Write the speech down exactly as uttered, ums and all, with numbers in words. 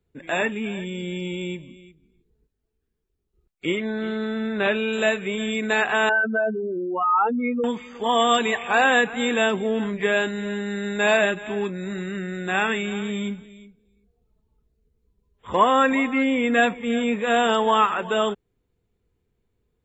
أليم إن الذين آمنوا وعملوا الصالحات لهم جنات النعيم خالدين فيها وعد